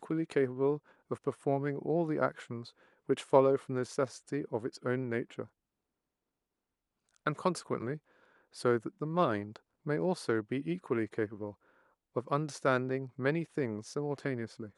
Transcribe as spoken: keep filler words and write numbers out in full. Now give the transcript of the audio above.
equally capable of performing all the actions which follow from the necessity of its own nature, and consequently, so that the mind may also be equally capable of understanding many things simultaneously.